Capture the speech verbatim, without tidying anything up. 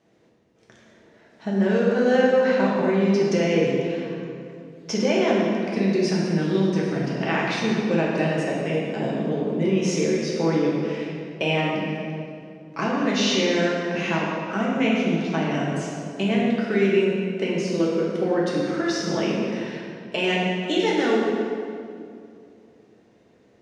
Hello, hello, how are you today? Today I'm going to do something a little different. Actually, what I've done is I've made a little mini series for you, and I want to share how I'm making plans and creating things to look forward to personally. And even though